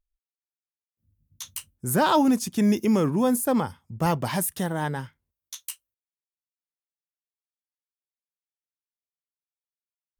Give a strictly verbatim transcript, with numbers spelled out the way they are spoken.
Za a wuni cikin ni'imar ruwan sama babu hasken rana.